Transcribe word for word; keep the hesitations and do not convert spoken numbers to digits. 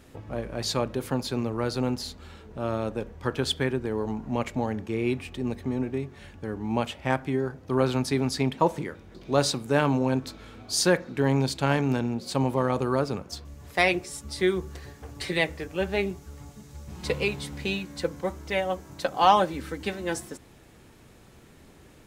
I, I saw a difference in the residents uh, that participated. They were much more engaged in the community. They were much happier. The residents even seemed healthier. Less of them went sick during this time than some of our other residents. Thanks to Connected Living, to H P, to Brookdale, to all of you for giving us this